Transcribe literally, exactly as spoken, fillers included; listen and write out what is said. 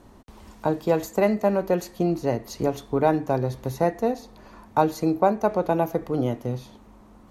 El qui als trenta no té els quinzets i als quaranta les pessetes, als cinquanta pot anar a fer punyetes.